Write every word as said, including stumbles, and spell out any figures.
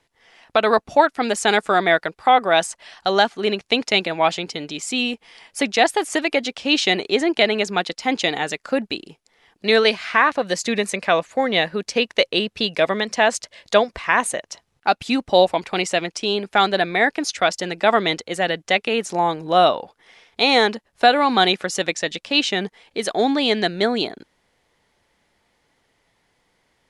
But a report from the Center for American Progress, a left-leaning think tank in Washington, D C, suggests that civic education isn't getting as much attention as it could be. Nearly half of the students in California who take the A P government test don't pass it. A Pew poll from twenty seventeen found that Americans' trust in the government is at a decades-long low. And federal money for civics education is only in the millions.